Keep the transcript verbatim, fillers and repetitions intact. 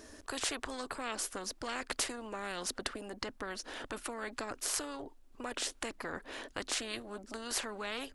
Could she pull across those black two miles between the dippers before it got so much thicker that she would lose her way?